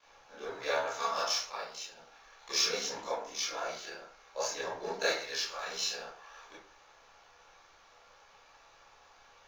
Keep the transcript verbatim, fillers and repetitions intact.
Gerne Fahrradspeiche. Geschlichen kommt die Schleiche aus ihrem Untergestreiche.